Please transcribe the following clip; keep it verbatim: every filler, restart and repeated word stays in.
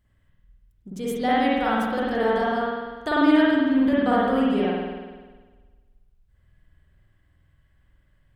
जिसलै में ट्रांसफर करा दा हा तां मेरा कंप्यूटर बंद होई गेआ।